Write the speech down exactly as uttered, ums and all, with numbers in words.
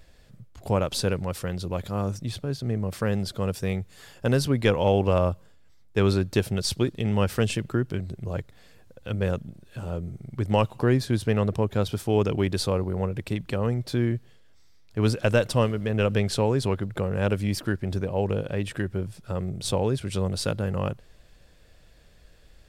quite upset at my friends. Are like, oh, you're supposed to meet my friends kind of thing. And as we get older, there was a definite split in my friendship group, and like about um, with Michael Greaves, who's been on the podcast before, that we decided we wanted to keep going to. It was at that time it ended up being Soulies, so I could go out of youth group into the older age group of um, Soulies, which is on a Saturday night.